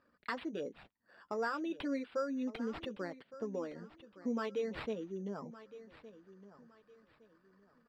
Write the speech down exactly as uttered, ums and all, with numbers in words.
As it is, allow me to refer you to Mister Brett, the lawyer, whom I dare say you know.